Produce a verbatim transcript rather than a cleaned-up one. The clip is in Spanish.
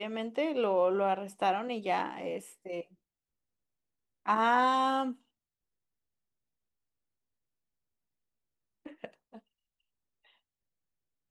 obviamente lo, lo arrestaron y ya, este, ah,